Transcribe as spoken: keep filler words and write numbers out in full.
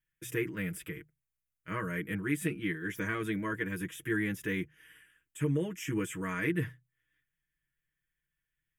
State landscape. All right. In recent years, the housing market has experienced a tumultuous ride.